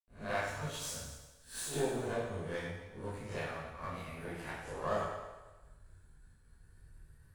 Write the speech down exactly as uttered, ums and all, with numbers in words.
and Max Hutchison stood without moving, looking down on the angry cat below.